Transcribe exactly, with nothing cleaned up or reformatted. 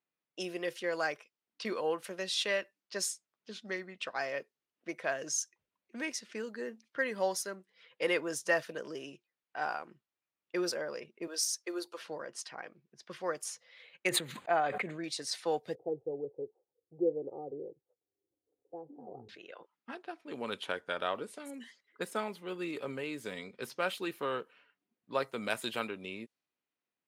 even if you're like too old for this shit, just just maybe try it because it makes you feel good, pretty wholesome, and it was definitely um it was early. It was it was before its time. It's before it's it's uh could reach its full potential with its given audience. That's how I feel. I definitely want to check that out. It sounds it sounds really amazing, especially for like the message underneath.